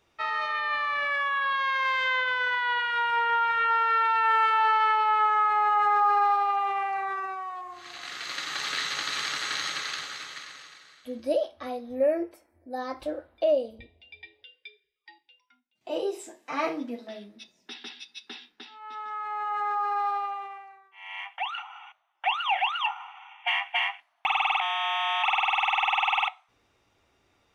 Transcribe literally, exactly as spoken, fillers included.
Today I learned letter A. A is ambulance.